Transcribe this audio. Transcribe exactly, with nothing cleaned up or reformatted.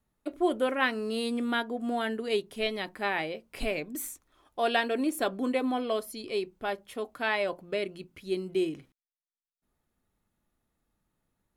Puodho rang'iny mag mwandu ei Kenya kae, K E B S, olando ni sabunde molosi ei pacho kae ok ber gi pien del.